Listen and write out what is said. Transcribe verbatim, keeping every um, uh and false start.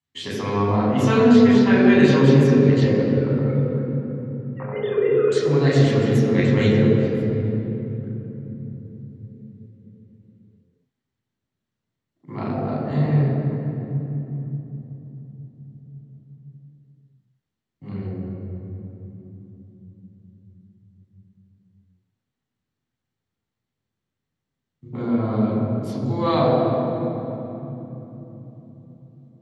して、そのまま忙しくした上で昇進するのが一番楽だから。しくもないし、昇進するのが一番いいけど。まあね。うん。まあ、そこは